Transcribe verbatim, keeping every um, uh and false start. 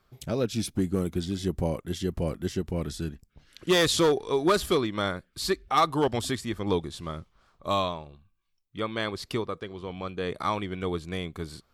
I'll let you speak on it because this is your part. This is your part. This is your part of the city. Yeah, so uh, West Philly, man. I grew up on sixtieth and Locust, man. Um, young man was killed, I think it was on Monday. I don't even know his name because